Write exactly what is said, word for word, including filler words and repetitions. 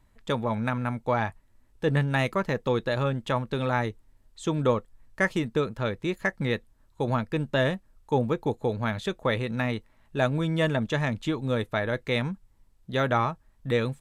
trong vòng năm năm qua. Tình hình này có thể tồi tệ hơn trong tương lai. Xung đột, các hiện tượng thời tiết khắc nghiệt, khủng hoảng kinh tế cùng với cuộc khủng hoảng sức khỏe hiện nay là nguyên nhân làm cho hàng triệu người phải đói kém. Do đó, để ứng